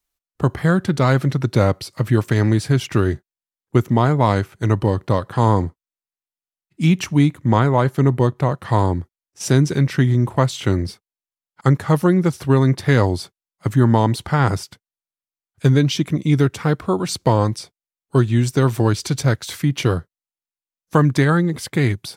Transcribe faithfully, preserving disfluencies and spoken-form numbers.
Prepare to dive into the depths of your family's history with my life in a book dot com. Each week, my life in a book dot com sends intriguing questions, uncovering the thrilling tales of your mom's past, and then she can either type her response or use their voice-to-text feature. From daring escapes